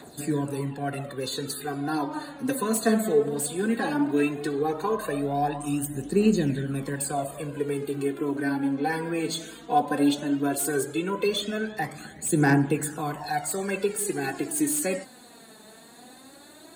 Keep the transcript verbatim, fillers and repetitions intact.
Few of the important questions from now. The first and foremost unit I am going to work out for you all is the three general methods of implementing a programming language: operational versus denotational, semantics or axiomatic. Semantics is set